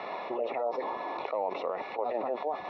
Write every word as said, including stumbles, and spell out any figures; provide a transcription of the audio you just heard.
Wind channel. Oh, I'm sorry. fourteen ten four.